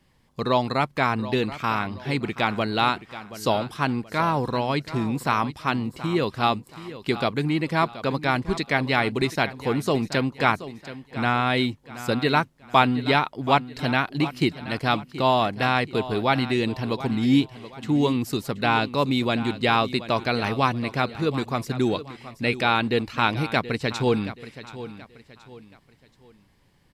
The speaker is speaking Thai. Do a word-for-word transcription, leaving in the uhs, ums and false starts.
รองรับการเดินทางให้บริการวันละ สองพันเก้าร้อย ถึง สามพัน เที่ยวครับเกี่ยวกับเรื่องนี้นะครับกรรมการผู้จัดการใหญ่บริษัทขนส่งจำกัดนายสัญลักษณ์ปัญญวัฒนลิขิตนะครับก็ได้เปิดเผยว่าในเดือนธันวาคมนี้ช่วงสุดสัปดาห์ก็มีวันหยุดยาวติดต่อกันหลายวันนะครับเพื่ออำนวยความสะดวกในการเดินทางให้กับประชาชน